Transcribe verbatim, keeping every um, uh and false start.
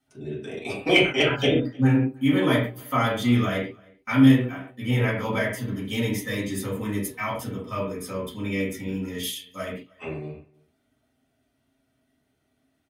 Good I think thing. when even like five G, like I'm in I- again, I go back to the beginning stages of when it's out to the public. So twenty eighteen ish, like Mhm.